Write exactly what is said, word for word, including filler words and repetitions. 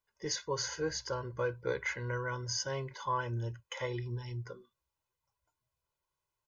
This was first done by Bertrand around the same time that Cayley named them.